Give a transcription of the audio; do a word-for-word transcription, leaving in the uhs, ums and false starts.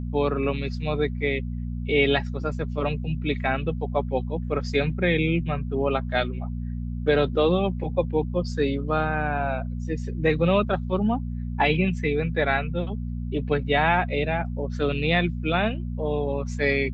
por lo mismo de que eh, las cosas se fueron complicando poco a poco, pero siempre él mantuvo la calma. Pero todo poco a poco se iba, se- se- de alguna u otra forma, alguien se iba enterando y pues ya era o se unía al plan o se